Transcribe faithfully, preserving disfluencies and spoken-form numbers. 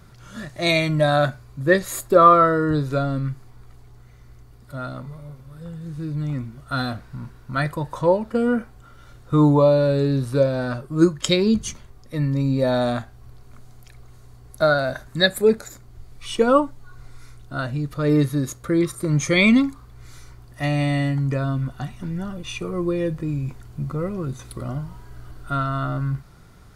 And uh, this stars um, uh, what is his name? Uh, Michael Colter, who was uh, Luke Cage in the uh, uh, Netflix show. Uh, he plays his priest in training. And um, I am not sure where the girl is from. Um,